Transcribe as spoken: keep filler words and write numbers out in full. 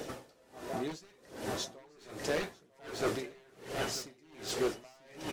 music, stories on tape, could also be C Ds with my